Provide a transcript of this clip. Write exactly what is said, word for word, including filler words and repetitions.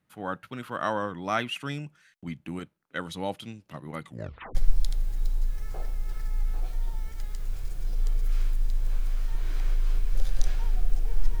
for our twenty-four hour live stream. We do it ever so often, probably like